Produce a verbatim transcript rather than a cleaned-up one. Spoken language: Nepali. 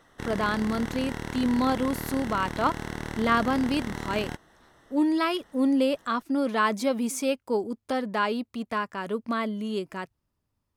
प्रधानमन्त्री तिम्मरुसुबाट लाभान्वित भए, उनलाई उनले आफ्नो राज्याभिषेकको उत्तरदायी पिताका रूपमा लिएका।